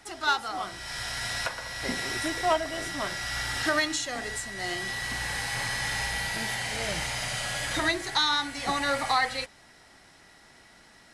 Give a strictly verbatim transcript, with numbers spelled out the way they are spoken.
To Bubba. Who thought of this one? Corinne showed it to me. Corinne's um, the owner of R J